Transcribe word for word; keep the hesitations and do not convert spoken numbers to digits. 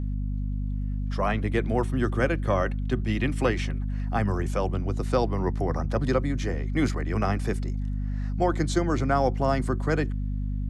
Trying to get more from your credit card to beat inflation. I'm Murray Feldman with the Feldman Report on W W J News Radio nine fifty. More consumers are now applying for credit